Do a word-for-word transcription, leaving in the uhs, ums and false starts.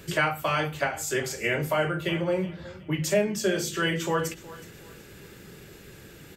Cat five, Cat six, and fiber cabling, we tend to stray towards